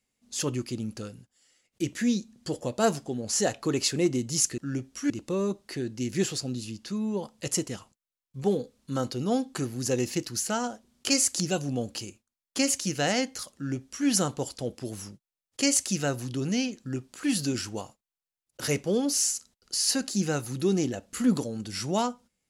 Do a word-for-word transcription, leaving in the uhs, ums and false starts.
sur Duke Ellington. Et puis, pourquoi pas, vous commencez à collectionner des disques le plus d'époque, des vieux soixante-dix-huit tours, et cetera. Bon, maintenant que vous avez fait tout ça, qu'est-ce qui va vous manquer? Qu'est-ce qui va être le plus important pour vous? Qu'est-ce qui va vous donner le plus de joie? Réponse, ce qui va vous donner la plus grande joie,